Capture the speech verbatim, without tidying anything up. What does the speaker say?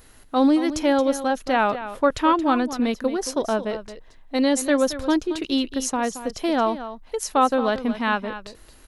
Only the tail was left out, for Tom wanted to make a whistle of it, and as there was plenty to eat besides the tail, his father let him have it.